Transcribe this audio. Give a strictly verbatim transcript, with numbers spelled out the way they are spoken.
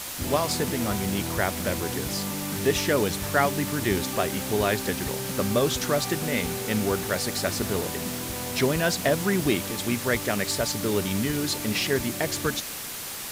While sipping on unique craft beverages, this show is proudly produced by Equalize Digital, the most trusted name in WordPress accessibility. Join us every week as we break down accessibility news and share the experts